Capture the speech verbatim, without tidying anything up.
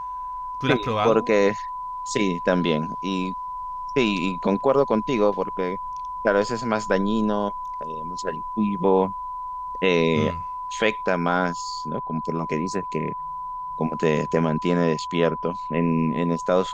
¿Tú la has Sí, probado? porque sí, también. Y sí, y concuerdo contigo porque, claro, ese es más dañino, eh, más adictivo, eh, Mm, afecta más, ¿no? Como por lo que dices que como te, te mantiene despierto. En, en Estados